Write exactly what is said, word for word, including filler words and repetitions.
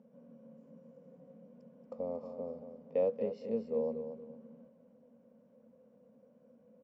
каха пятый сезон